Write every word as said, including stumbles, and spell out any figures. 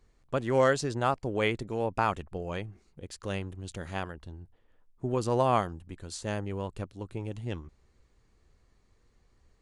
"But yours is not the way to go about it, boy," exclaimed Mister Hammerton, who was alarmed because Samuel kept looking at him.